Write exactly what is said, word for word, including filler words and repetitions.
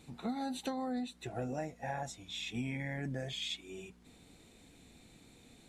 Good stories to relate as he sheared the sheep.